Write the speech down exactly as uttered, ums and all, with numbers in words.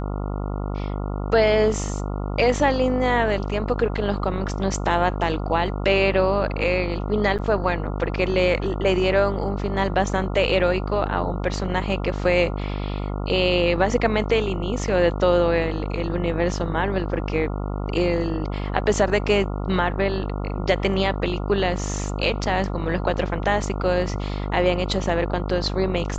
Pues esa línea del tiempo creo que en los cómics no estaba tal cual, pero el final fue bueno porque le, le dieron un final bastante heroico a un personaje que fue eh, básicamente el inicio de todo el, el universo Marvel, porque el, a pesar de que Marvel ya tenía películas hechas como Los Cuatro Fantásticos, habían hecho saber cuántos remakes